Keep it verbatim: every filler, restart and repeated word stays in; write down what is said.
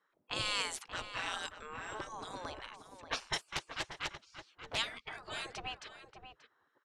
is about my loneliness. There are going to be times